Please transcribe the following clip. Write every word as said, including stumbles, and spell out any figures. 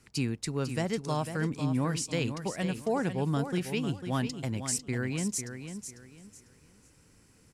due to a vetted law firm in your state for an affordable monthly fee. Want an experienced